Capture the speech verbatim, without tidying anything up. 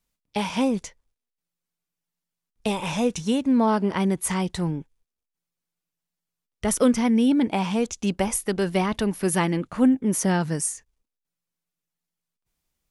Erhält. Er erhält jeden Morgen eine Zeitung. Das Unternehmen erhält die beste Bewertung für seinen Kundenservice.